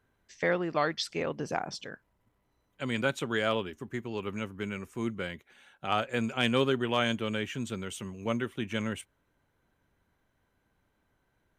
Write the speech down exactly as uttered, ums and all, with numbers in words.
fairly large-scale disaster. I mean, that's a reality for people that have never been in a food bank. Uh, and I know they rely on donations, and there's some wonderfully generous